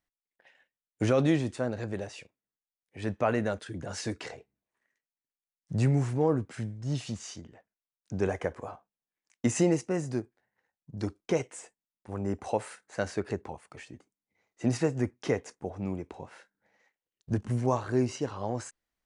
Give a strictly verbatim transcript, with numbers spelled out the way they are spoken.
Aujourd'hui, je vais te faire une révélation. Je vais te parler d'un truc, d'un secret. Du mouvement le plus difficile de la capoeira. Et c'est une espèce de, de quête pour les profs. C'est un secret de prof que je te dis. C'est une espèce de quête pour nous les profs. De pouvoir réussir à enseigner